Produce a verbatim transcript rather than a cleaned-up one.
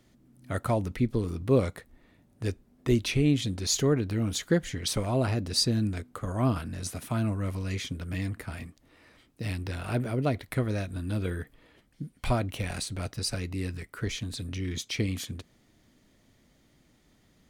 are called the people of the book, that they changed and distorted their own scriptures. So Allah had to send the Quran as the final revelation to mankind. And uh, I, I would like to cover that in another podcast about this idea that Christians and Jews changed and